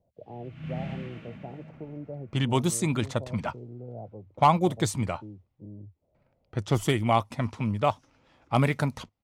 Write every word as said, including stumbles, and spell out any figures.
빌보드 싱글 차트입니다. 광고 듣겠습니다. 배철수의 음악 캠프입니다. 아메리칸 탑